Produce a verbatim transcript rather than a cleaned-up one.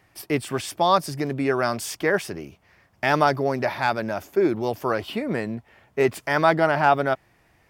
its response is going to be around scarcity. Am I going to have enough food? Well, for a human, it's, am I going to have enough